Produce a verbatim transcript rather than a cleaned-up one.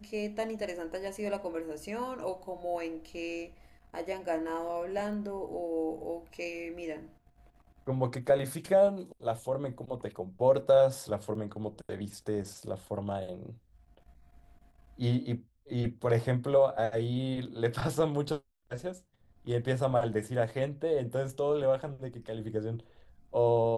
qué tan interesante haya sido la conversación o como en qué hayan ganado hablando o, o qué miran. Como que califican la forma en cómo te comportas, la forma en cómo te vistes, la forma en... Y, y, y, por ejemplo, ahí le pasan muchas gracias y empieza a maldecir a gente, entonces todos le bajan de qué calificación. O